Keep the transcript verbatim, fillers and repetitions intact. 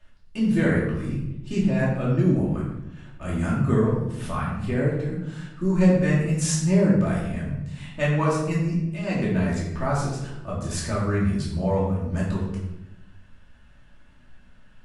Invariably, he had a new woman, a young girl of fine character, who had been ensnared by him and was in the agonizing process of discovering his moral and mental